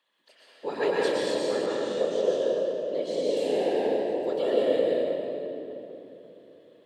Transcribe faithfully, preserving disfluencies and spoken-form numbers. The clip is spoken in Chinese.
我还挺喜欢就是那些古典类的。